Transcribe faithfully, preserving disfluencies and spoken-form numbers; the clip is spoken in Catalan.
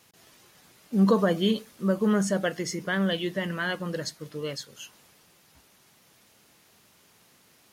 Un cop allí, va començar a participar en la lluita armada contra els portuguesos.